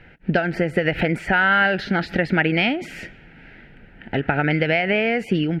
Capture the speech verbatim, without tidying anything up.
Doncs des de defensar els nostres mariners, el pagament de vedes i un